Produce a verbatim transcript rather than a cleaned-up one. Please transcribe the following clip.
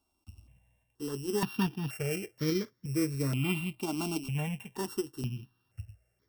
La dimension conseil, elle, devient Logica Management Consulting.